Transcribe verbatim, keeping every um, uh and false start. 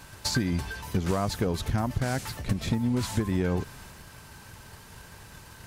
See is Roscoe's compact continuous video